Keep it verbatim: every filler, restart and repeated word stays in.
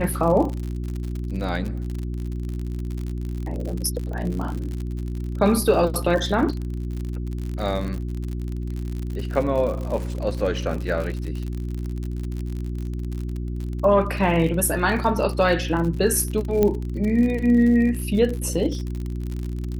Eine Frau? Nein. Okay, dann bist du ein Mann. Kommst du aus Deutschland? Ähm, ich komme auf, aus Deutschland, ja, richtig. Okay, du bist ein Mann, kommst aus Deutschland. Bist du Ü vierzig?